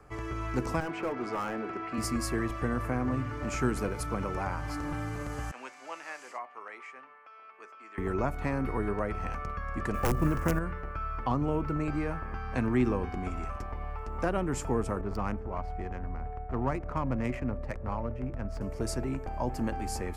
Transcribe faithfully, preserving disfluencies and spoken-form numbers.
The clamshell design of the P C Series printer family ensures that it's going to last. And with one-handed operation, with either your left hand or your right hand, you can open the printer, unload the media, and reload the media. That underscores our design philosophy at Intermec. The right combination of technology and simplicity ultimately saves